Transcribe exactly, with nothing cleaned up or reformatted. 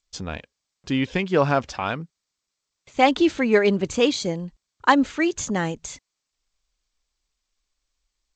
tonight. Do you think you'll have time? Thank you for your invitation. I'm free tonight.